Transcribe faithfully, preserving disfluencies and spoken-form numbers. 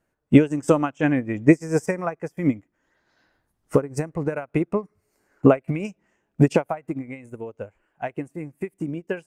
using so much energy. This is the same like a swimming. For example, there are people like me which are fighting against the water. I can swim fifty meters